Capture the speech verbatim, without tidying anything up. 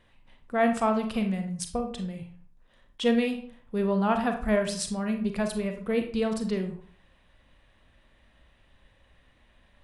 Grandfather came in and spoke to me. "Jimmy, we will not have prayers this morning because we have a great deal to do.